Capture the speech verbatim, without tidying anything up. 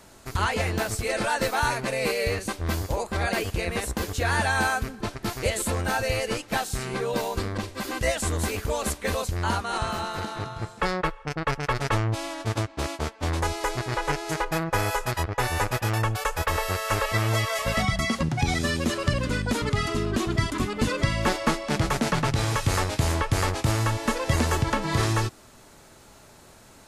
Allá en la Sierra de Bagres, ojalá y que me escucharan, es una dedicación de sus hijos que los aman.